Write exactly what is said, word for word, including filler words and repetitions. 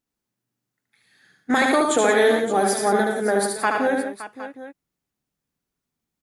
Michael Jordan was one of the most popular